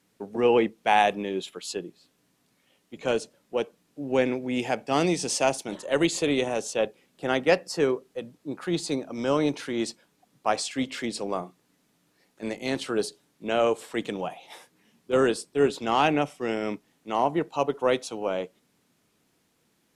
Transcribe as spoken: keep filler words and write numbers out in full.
really bad news for cities. Because what, when we have done these assessments, every city has said, can I get to increasing a million trees by street trees alone? And the answer is no freaking way. There is, there is not enough room in all of your public rights of way